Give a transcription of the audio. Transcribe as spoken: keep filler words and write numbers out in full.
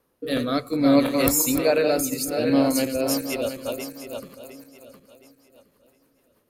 Emakumeok ezin garela sistema honetaz fidatzarik.